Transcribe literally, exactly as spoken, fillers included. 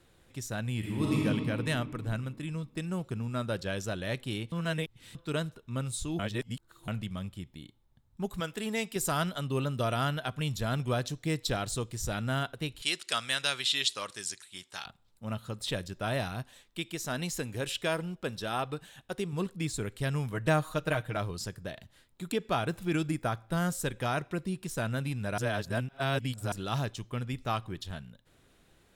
ਕਿਸਾਨੀ ਰੂਹ ਦੀ ਗੱਲ ਕਰਦਿਆਂ ਪ੍ਰਧਾਨ ਮੰਤਰੀ ਨੂੰ ਤਿੰਨੋਂ ਕਾਨੂੰਨਾਂ ਦਾ ਜਾਇਜ਼ਾ ਲੈ ਕੇ ਉਹਨਾਂ ਨੇ ਤੁਰੰਤ ਮਨਸੂਖ ਕਰਨ ਦੀ ਮੰਗ ਕੀਤੀ। ਮੁੱਖ ਮੰਤਰੀ ਨੇ ਕਿਸਾਨ ਅੰਦੋਲਨ ਦੌਰਾਨ ਆਪਣੀ ਜਾਨ ਗਵਾ ਚੁੱਕੇ ਚਾਰ ਸੌ ਕਿਸਾਨਾਂ ਅਤੇ ਖੇਤ ਕਾਮਿਆਂ ਦਾ ਵਿਸ਼ੇਸ਼ ਤੌਰ ਤੇ ਜ਼ਿਕਰ ਕੀਤਾ। ਉਹਨਾਂ ਖਦਸ਼ਾ ਜਤਾਇਆ ਕਿ ਕਿਸਾਨੀ ਸੰਘਰਸ਼ ਕਾਰਨ ਪੰਜਾਬ ਅਤੇ ਮੁਲਕ ਦੀ ਸੁਰੱਖਿਆ ਨੂੰ ਵੱਡਾ ਖਤਰਾ ਖੜਾ ਹੋ ਸਕਦਾ ਹੈ, ਕਿਉਂਕਿ ਭਾਰਤ ਵਿਰੋਧੀ ਤਾਕਤਾਂ ਸਰਕਾਰ ਪ੍ਰਤੀ ਕਿਸਾਨਾਂ ਦੀ ਨਾਰਾਜ਼ਗੀ ਦੀ ਲਾਹਾ ਚੁੱਕਣ ਦੀ ਤਾਕ ਵਿੱਚ ਹਨ।